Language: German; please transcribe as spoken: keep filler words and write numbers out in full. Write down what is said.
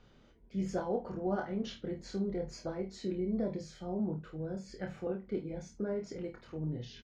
Die Saugrohreinspritzung der zwei Zylinder des V-Motors erfolgte erstmals elektronisch.